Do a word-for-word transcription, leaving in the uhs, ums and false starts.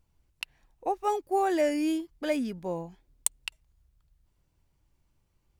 Woƒe ŋkuwo le ɣi kple yibɔ.